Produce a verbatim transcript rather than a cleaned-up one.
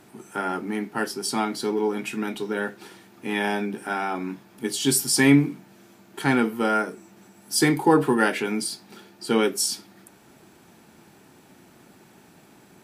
uh, main parts of the song, so a little instrumental there. And um, it's just the same kind of uh, same chord progressions, so it's